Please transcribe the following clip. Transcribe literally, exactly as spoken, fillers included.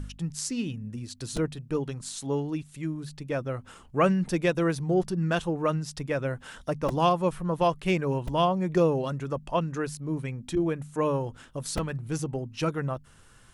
and seeing these deserted buildings slowly fuse together, run together as molten metal runs together, like the lava from a volcano of long ago under the ponderous moving to and fro of some invisible juggernaut.